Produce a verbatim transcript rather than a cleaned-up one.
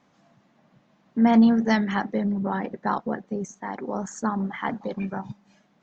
Many of them had been right about what they said, while some had been wrong.